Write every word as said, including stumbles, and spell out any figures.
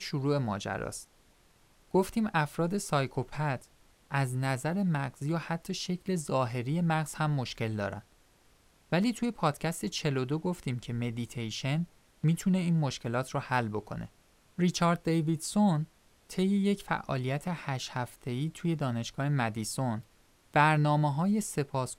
شروع ماجراست. گفتیم افراد سایکوپت از نظر مغزی یا حتی شکل ظاهری مغز هم مشکل دارن. ولی توی پادکست چهل و دو گفتیم که مدیتیشن میتونه این مشکلات رو حل بکنه. ریچارد دیویدسون طی یک فعالیت هشت هفته‌ای توی دانشگاه مدیسون برنامه‌های سپاس